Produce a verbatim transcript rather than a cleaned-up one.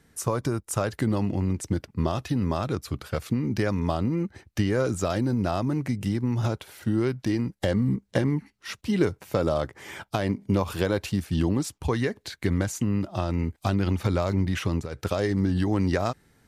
Heute Zeit genommen, um uns mit Martin Made zu treffen, der Mann, der seinen Namen gegeben hat für den M M Spiele-Verlag. Ein noch relativ junges Projekt, gemessen an anderen Verlagen, die schon seit drei Millionen Jahren